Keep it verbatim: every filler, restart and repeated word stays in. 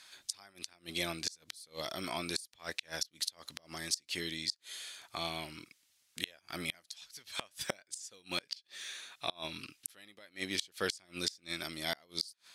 time and time again on this episode. I'm on this podcast. We talk about my insecurities. Um, yeah, I mean, I've talked about that so much. Um, for anybody, maybe it's your first time listening. I mean, I, I was